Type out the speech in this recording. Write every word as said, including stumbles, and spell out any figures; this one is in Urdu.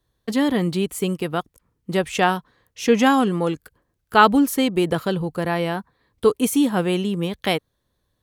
راجہ رنجیت سنگھ کے وقت جب شاہ شجاع الملک کابل سے بے دخل ہو کر آیا تو اسی حویلی میں قید